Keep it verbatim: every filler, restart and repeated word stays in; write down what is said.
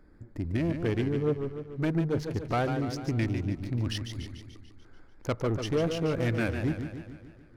τη νέα περίοδο μένοντας και πάλι στην ελληνική μουσική. Θα παρουσιάσω ένα δίκτυο